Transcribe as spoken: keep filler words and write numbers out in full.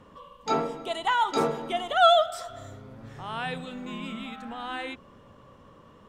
Get it out! Get it out! I will need my...